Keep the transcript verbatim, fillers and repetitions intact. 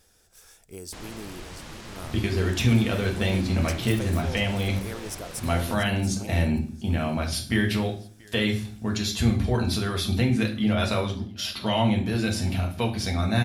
Because there were too many other things, you know, my kids and my family, my friends, and, you know, my spiritual faith were just too important. So there were some things that, you know, as I was strong in business and kind of focusing on that,